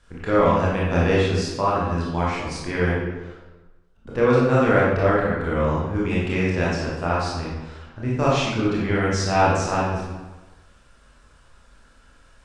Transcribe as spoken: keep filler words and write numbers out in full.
The girl had made vivacious fun in his martial spirit. But there was another and darker girl whom he had gazed at steadfastly, and he thought she grew demure and sad at sight of him.